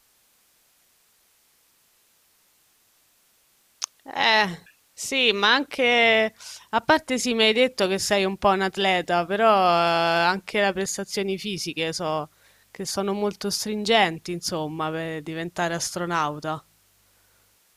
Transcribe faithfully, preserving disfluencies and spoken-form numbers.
Eh, sì, ma anche, a parte sì, mi hai detto che sei un po' un atleta, però eh, anche le prestazioni fisiche so che sono molto stringenti, insomma, per diventare astronauta.